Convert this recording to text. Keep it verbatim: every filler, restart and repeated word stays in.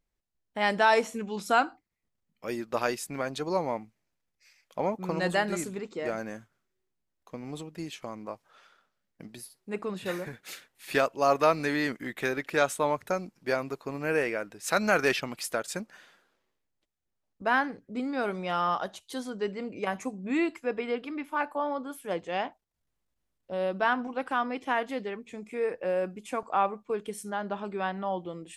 Yani daha iyisini bulsan. Hayır, daha iyisini bence bulamam. Ama konumuz bu Neden, nasıl değil. biri ki? Yani konumuz bu değil şu anda. Biz Ne konuşalım? fiyatlardan, ne bileyim, ülkeleri kıyaslamaktan bir anda konu nereye geldi? Sen nerede yaşamak istersin? Ben bilmiyorum ya. Açıkçası dediğim yani çok büyük ve belirgin bir fark olmadığı sürece e, ben burada kalmayı tercih ederim. Çünkü e, birçok Avrupa ülkesinden daha güvenli olduğunu